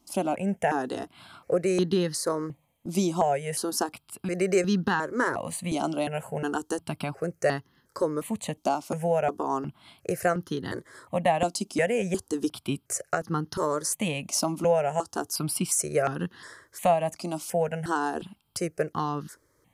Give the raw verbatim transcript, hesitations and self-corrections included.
föräldrar inte är det. Och det är det som vi har ju som sagt, det är det vi bär med oss, vi andra generationen, att detta kanske inte kommer fortsätta för våra barn i framtiden. Och därav tycker jag det är jätteviktigt att man tar steg som Vlora har tagit, som Sissi gör, för att kunna få den här typen av